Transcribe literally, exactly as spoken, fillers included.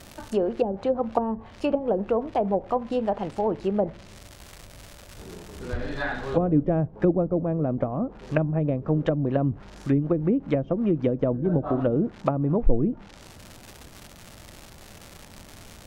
bắt giữ vào trưa hôm qua khi đang lẫn trốn tại một công viên ở thành phố Hồ Chí Minh. Qua điều tra, cơ quan công an làm rõ, năm hai nghìn không trăm mười lăm, Luyện quen biết và sống như vợ chồng với một phụ nữ ba mươi mốt tuổi.